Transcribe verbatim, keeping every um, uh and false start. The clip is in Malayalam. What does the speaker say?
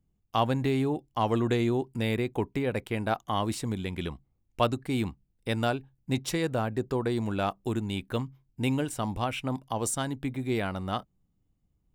അവന്റെയോ അവളുടെയോ നേരെ കൊട്ടിയടയ്ക്കേണ്ട ആവശ്യമില്ലെങ്കിലും പതുക്കെയും എന്നാൽ നിശ്ചയദാർഢ്യത്തോടെയുമുള്ള ഒരു നീക്കം നിങ്ങൾ സംഭാഷണം അവസാനിപ്പിക്കുകയാണെന്ന